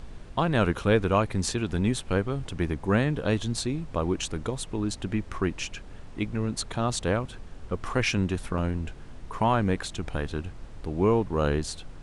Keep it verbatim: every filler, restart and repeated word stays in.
I now declare that I consider the newspaper to be the grand agency by which the gospel is to be preached, ignorance cast out, oppression dethroned, crime extirpated, the world raised,